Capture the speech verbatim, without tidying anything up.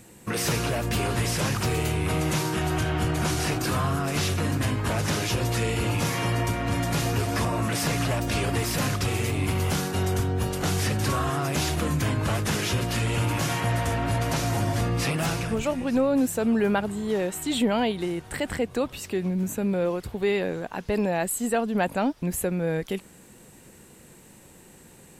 Le c'est que la pire des saletés, c'est toi et je peux même pas te jeter. Le comble c'est que la pire des saletés, c'est toi et je peux même pas te jeter. Bonjour Bruno, nous sommes le mardi six juin et il est très très tôt puisque nous nous sommes retrouvés à peine à six heures du matin. Nous sommes quelques